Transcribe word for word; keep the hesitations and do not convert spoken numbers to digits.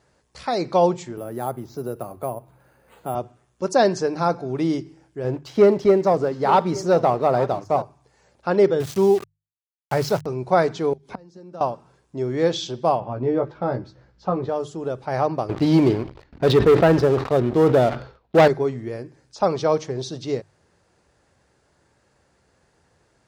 太高举了雅比斯的祷告，啊、呃，不赞成他鼓励人天天照着雅比斯的祷告来祷告。他那本书还是很快就攀升到《纽约时报》啊 （New York Times） 畅销书的排行榜第一名，而且被翻成很多的外国语言，畅销全世界。